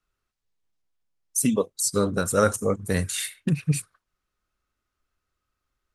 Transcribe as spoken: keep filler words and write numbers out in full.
سيبك من السؤال ده، هسألك سؤال تاني.